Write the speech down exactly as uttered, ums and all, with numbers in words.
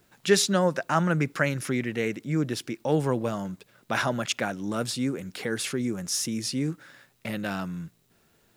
Just know that I'm going to be praying for you today that you would just be overwhelmed by how much God loves you and cares for you and sees you. And um,